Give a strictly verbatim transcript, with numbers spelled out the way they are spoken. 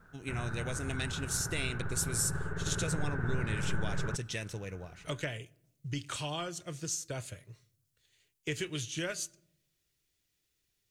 You know, there wasn't a mention of stain, but this was, she just doesn't want to ruin it if she watches it. What's a gentle way to wash it? Okay, because of the stuffing, if it was just